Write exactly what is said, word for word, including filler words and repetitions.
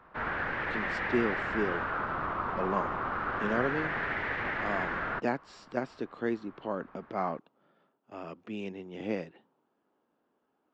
can still feel alone. You know what I mean? Um, that's that's the crazy part about uh, being in your head.